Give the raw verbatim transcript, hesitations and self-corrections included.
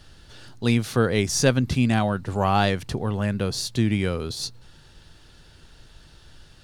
leave for a seventeen-hour drive to Orlando Studios.